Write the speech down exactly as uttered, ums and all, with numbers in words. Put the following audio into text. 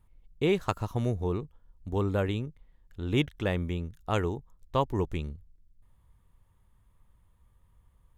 এই শাখাসমূহ হ'ল bouldering, lead climbing, আৰু টপ ৰপিং।